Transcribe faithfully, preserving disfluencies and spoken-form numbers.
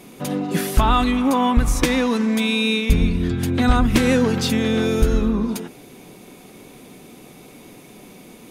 You found your home, it's here with me, and I'm here with you.